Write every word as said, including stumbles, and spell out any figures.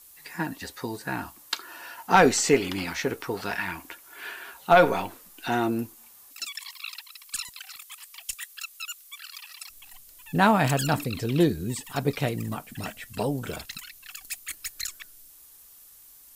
You can, it just pulls out. Oh, silly me, I should have pulled that out. Oh well. Um, now I had nothing to lose, I became much, much bolder.